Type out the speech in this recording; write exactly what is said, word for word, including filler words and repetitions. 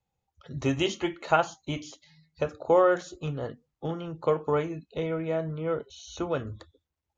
The district has its headquarters in an unincorporated area near Suwanee.